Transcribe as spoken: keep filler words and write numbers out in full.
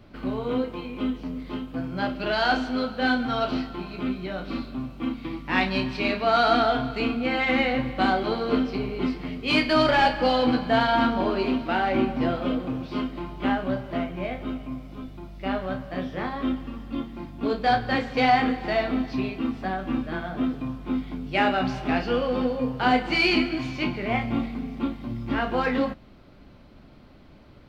Ходишь, понапрасну до ножки бьешь, а ничего ты не получишь, и дураком домой пойдешь. Кого-то нет, кого-то жаль, куда-то сердце мчится вдаль. Я вам скажу один секрет, кого люблю.